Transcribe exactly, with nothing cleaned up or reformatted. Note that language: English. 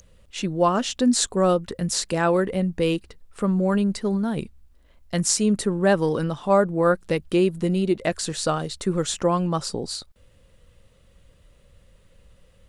She washed and scrubbed and scoured and baked from morning till night, and seemed to revel in the hard work that gave the needed exercise to her strong muscles.